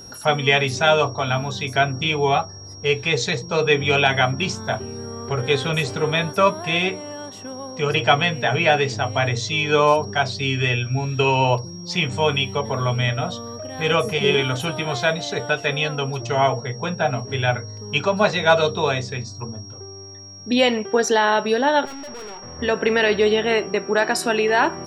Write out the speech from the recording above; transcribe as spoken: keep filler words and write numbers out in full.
familiarizados con la música antigua, eh, ¿qué es esto de violagambista? Porque es un instrumento que teóricamente había desaparecido casi del mundo sinfónico, por lo menos, pero que en los últimos años está teniendo mucho auge. Cuéntanos, Pilar, ¿y cómo has llegado tú a ese instrumento? Bien, pues la viola da... Lo primero, yo llegué de pura casualidad